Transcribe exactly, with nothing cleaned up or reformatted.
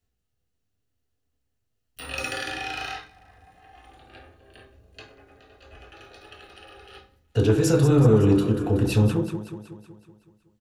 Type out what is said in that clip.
T'as déjà fait ça toi, euh, les trucs de compétition et tout?